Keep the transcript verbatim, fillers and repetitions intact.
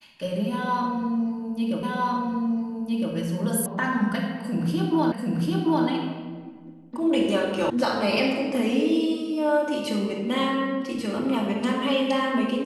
cái um, như kiểu um, như kiểu cái số lượt tăng một cách khủng khiếp luôn, khủng khiếp luôn ấy. Cũng đỉnh nhờ, kiểu dạo này em cũng thấy ờ, thị trường Việt Nam, thị trường âm nhạc Việt Nam hay ra mấy cái